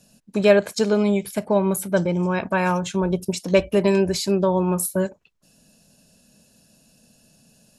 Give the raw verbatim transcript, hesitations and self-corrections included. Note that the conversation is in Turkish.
Bu yaratıcılığının yüksek olması da benim o- bayağı hoşuma gitmişti. Beklenenin dışında olması.